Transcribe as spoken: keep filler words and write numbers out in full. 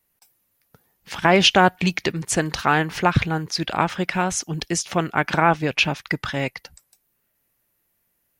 Freistaat liegt im zentralen Flachland Südafrikas und ist von Agrarwirtschaft geprägt.